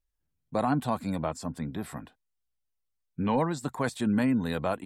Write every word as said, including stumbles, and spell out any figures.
But I'm talking about something different. Nor is the question mainly about